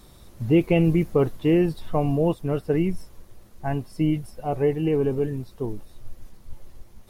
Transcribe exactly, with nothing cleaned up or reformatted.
They can be purchased from most nurseries, and seeds are readily available in stores.